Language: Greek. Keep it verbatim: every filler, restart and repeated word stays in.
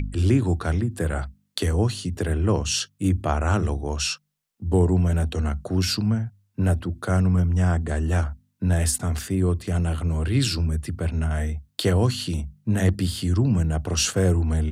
λίγο καλύτερα και όχι τρελός ή παράλογος, μπορούμε να τον ακούσουμε, να του κάνουμε μια αγκαλιά, να αισθανθεί ότι αναγνωρίζουμε τι περνάει και όχι να επιχειρούμε να προσφέρουμε